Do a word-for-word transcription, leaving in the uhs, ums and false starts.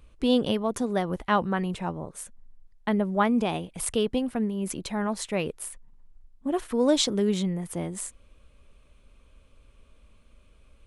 being able to live without money troubles, and of one day escaping from these eternal straits. What a foolish illusion this is.